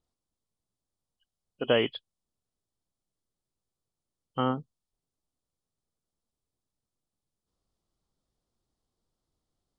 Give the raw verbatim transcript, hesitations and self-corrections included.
Right. हाँ।